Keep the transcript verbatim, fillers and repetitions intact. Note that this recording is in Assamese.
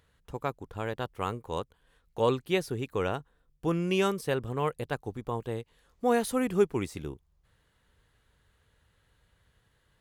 থকা কোঠাৰ এটা ট্ৰাংকত কল্কিয়ে চহী কৰা পোন্নিয়িন ছেলভানৰ এটা কপি পাওঁতে মই আচৰিত হৈ পৰিছিলোঁ।